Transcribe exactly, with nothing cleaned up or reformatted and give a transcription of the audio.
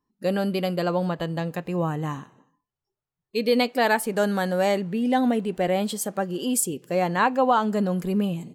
Ganon din ang dalawang matandang katiwala. Idineklara si Don Manuel bilang may diferensya sa pag-iisip kaya nagawa ang ganong krimen.